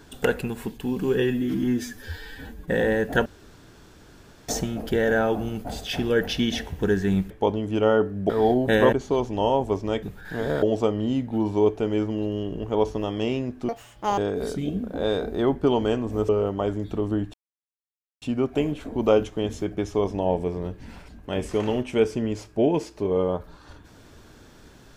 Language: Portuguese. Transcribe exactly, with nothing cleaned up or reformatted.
para que no futuro eles é, trabalhem assim, que era algum estilo artístico, por exemplo. Podem virar ou é. para pessoas novas, né? É, bons amigos ou até mesmo um relacionamento. É, Sim. É, eu, pelo menos, nessa mais introvertida, eu tenho dificuldade de conhecer pessoas novas, né? Mas se eu não tivesse me exposto a